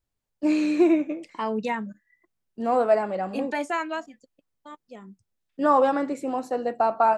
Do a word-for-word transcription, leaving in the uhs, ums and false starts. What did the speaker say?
Aullamos. No, de verdad, mira. Muy... Empezando así. No, obviamente hicimos el de papa